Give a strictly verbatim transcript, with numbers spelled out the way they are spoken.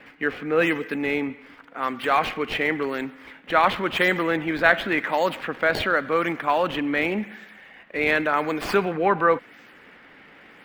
You're familiar with the name um, Joshua Chamberlain. Joshua Chamberlain, he was actually a college professor at Bowdoin College in Maine. And uh, when the Civil War broke